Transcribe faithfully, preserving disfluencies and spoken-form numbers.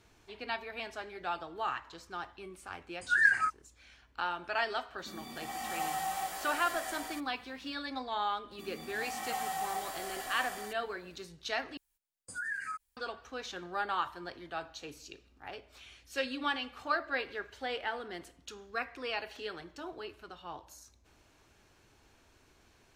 You can have your hands on your dog a lot, just not inside the exercises. Um, but I love personal play for training. So how about something like you're heeling along, you get very stiff and formal, and then out of nowhere, you just gently a little push and run off and let your dog chase you, right? So you want to incorporate your play elements directly out of heeling. Don't wait for the halts.